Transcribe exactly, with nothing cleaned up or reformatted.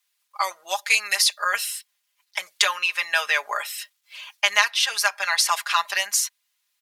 are walking this earth and don't even know their worth. And that shows up in our self-confidence.